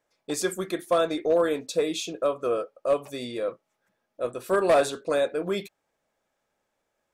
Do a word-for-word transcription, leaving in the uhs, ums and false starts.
is if we could find the orientation of the of the uh, of the fertilizer plant that we